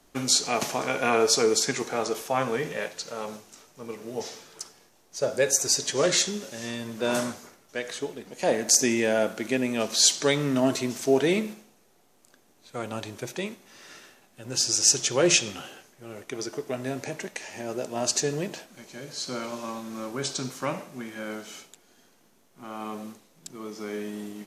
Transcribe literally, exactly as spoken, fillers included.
Uh, uh, so the Central Powers are finally at um, limited war. So that's the situation, and um, back shortly. Okay, it's the uh, beginning of spring nineteen fourteen, sorry, nineteen fifteen, and this is the situation. You want to give us a quick rundown, Patrick, how that last turn went? Okay, so on the Western Front we have, um, there was a